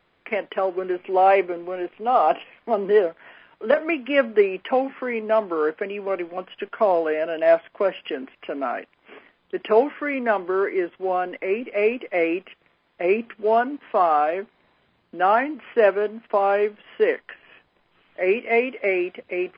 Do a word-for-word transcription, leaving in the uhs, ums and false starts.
can't tell when it's live and when it's not on there. Let me give the toll-free number if anybody wants to call in and ask questions tonight. The toll-free number is one eight eight eight, eight one five, nine seven five six. eight eight eight, eight